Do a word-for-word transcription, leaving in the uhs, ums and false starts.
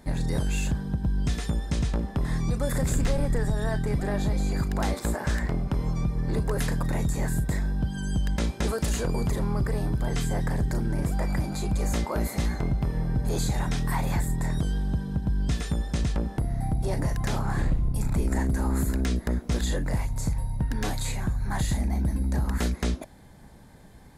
не ждешь. Любовь как сигареты, зажатые в дрожащих пальцах. Любовь как протест. И вот уже утром мы греем пальцы о картонные стаканчики с кофе. Вечером арест. Я готова, и ты готов поджигать ночью машины ментов.